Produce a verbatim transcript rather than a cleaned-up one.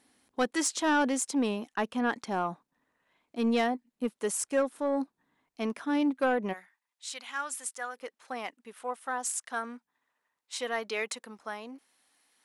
What this child is to me, I cannot tell. And yet, if the skillful and kind gardener should house this delicate plant before frosts come, should I dare to complain?